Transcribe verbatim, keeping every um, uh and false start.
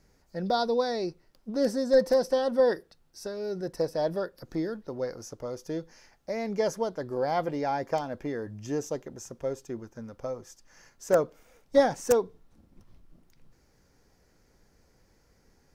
And by the way, this is a test advert. So the test advert appeared the way it was supposed to. And guess what? The gravity icon appeared just like it was supposed to within the post. So, yeah, so